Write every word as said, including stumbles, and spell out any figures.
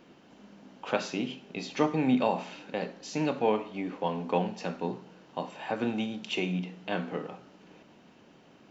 Cressie IS dropping Me off At Singapore Yu Huang Gong Temple of Heavenly Jade Emperor